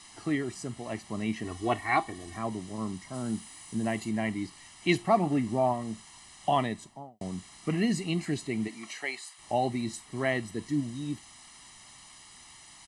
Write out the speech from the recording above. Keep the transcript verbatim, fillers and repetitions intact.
clear, simple explanation of what happened and how the worm turned in the nineteen nineties is probably wrong on its own. But it is interesting that you trace all these threads that do weave